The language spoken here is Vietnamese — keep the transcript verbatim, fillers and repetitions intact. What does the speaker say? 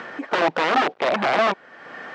không có một kẽ hở.